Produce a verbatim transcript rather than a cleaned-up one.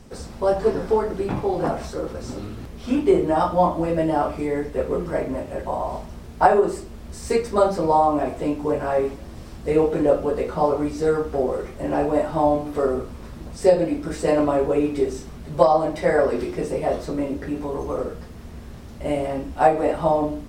Well, I couldn't afford to be pulled out of service. He did not want women out here that were pregnant at all. I was six months along, I think, when I they opened up what they call a reserve board, and I went home for seventy percent of my wages voluntarily because they had so many people to work. And I went home